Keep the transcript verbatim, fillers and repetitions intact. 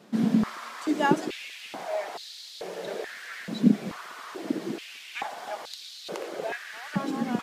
two thousand